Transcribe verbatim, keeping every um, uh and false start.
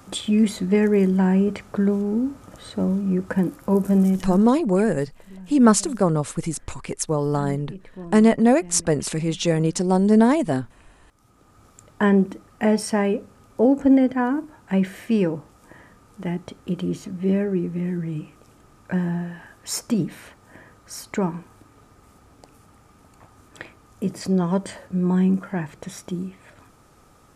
Use very light glue so you can open it. Upon my word, he must have gone off with his pockets well lined, and at no expense for his journey to London either. And as I open it up, I feel that it is very, very uh, stiff, strong. It's not Minecraft stiff.